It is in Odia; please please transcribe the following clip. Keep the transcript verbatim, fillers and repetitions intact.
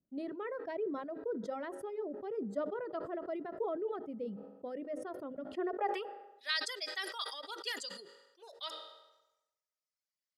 निर्माणकारीମାନଙ୍କୁ ଜଳାଶୟ ଉପରେ ଜବରଦଖଲ କରିବାକୁ ଅନୁମତି ଦେଇ ପରିବେଶ ସଂରକ୍ଷଣ ପ୍ରତି ରାଜନେତାଙ୍କ ଅବଜ୍ଞା ଯୋଗୁଁ ମୁଁ